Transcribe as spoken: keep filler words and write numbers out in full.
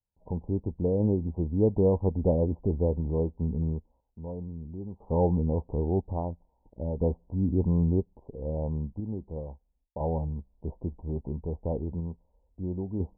konkrete Pläne, diese Wir-Dörfer, die da errichtet werden sollten im neuen Lebensraum in Osteuropa, äh, dass die eben mit ähm, Demeter-Bauern bestückt wird und dass da eben biologisch